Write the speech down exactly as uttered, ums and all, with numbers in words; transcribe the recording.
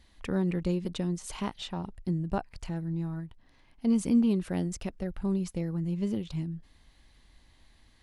under David Jones's hat shop in the Buck Tavern yard, and his Indian friends kept their ponies there when they visited him.